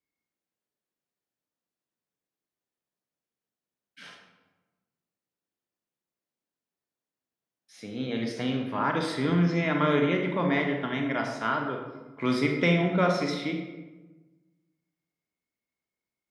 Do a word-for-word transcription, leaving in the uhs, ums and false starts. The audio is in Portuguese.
Sim, eles têm vários filmes e a maioria de comédia também, engraçado. Inclusive tem um que eu assisti